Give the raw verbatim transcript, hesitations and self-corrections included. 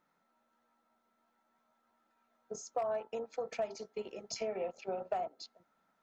The spy infiltrated the interior through a vent